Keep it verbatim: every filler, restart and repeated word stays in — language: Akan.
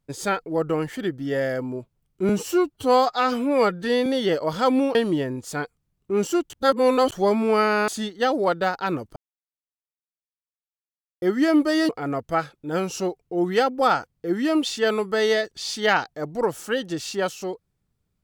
nsa wɔ dɔnhwere biara mu. Nsutɔ ahoɔden ne yɛ ɔha mu mmiɛnsa. Nsutɔ mu no toa mu a si yɛwɔda anɔpa. Ewiem bɛyɛ anɔpa, nanso owia bɔ a ewiem hye no bɛyɛ hye a ɛboro frigye hye so